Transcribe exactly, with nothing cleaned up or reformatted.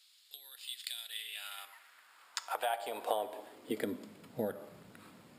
Or if you've got a, uh, a vacuum pump, you can, or